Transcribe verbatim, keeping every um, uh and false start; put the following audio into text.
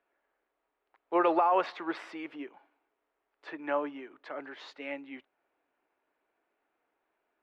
Lord, allow us to receive you, to know you, to understand you,